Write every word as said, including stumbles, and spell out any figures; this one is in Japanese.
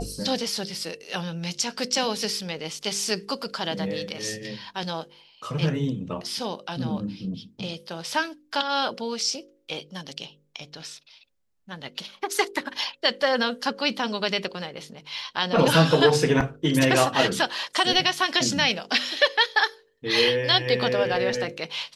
ですね。そうです、そうです。あの、めちゃくちゃおすすめです。で、すっごく体にいいです。えー、あの、体え、にいいんだ。そう、あうんの、うんうん。えっと、酸化防止え、なんだっけえっと、すなんだっけちょっと、ちょっとあの、かっこいい単語が出てこないですね。あの、でも酸化防止的な意味合いそうそう、そう、があるんですね。体が酸化うん。しないの。なんていう言葉がありましたっえけ